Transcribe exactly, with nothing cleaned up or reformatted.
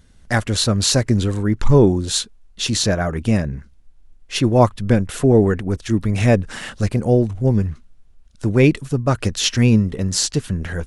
After some seconds of repose, she set out again. She walked bent forward with drooping head, like an old woman. The weight of the bucket strained and stiffened her